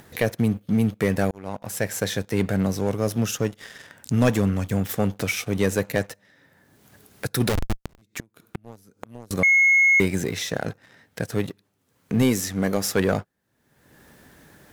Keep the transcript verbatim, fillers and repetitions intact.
mint, mint például a, a szex esetében az orgazmus, hogy nagyon-nagyon fontos, hogy ezeket tudatosítsuk mozgalmi végzéssel. Tehát, hogy nézzük meg azt, hogy a